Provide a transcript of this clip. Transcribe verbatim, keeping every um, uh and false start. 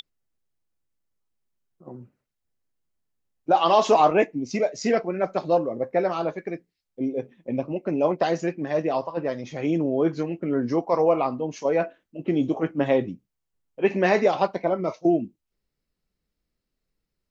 لا انا اقصد على الريتم، سيبك سيبك من انك تحضر له، انا بتكلم على فكره ال- انك ممكن لو انت عايز رتم هادي، اعتقد يعني شاهين وويجز ممكن الجوكر هو اللي عندهم شويه ممكن يدوك رتم هادي، رتم هادي او حتى كلام مفهوم.